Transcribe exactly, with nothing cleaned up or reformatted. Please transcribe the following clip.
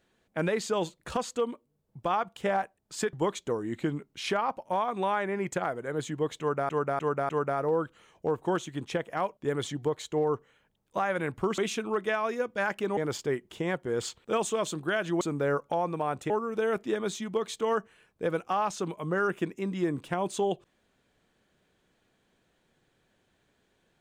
and they sell custom Bobcat Sit bookstore. You can shop online anytime at m s u bookstore dot org, or of course you can check out the M S U Bookstore live and in-person regalia back in Montana State campus. They also have some graduates in there on the Montana border there at the M S U Bookstore. They have an awesome American Indian Council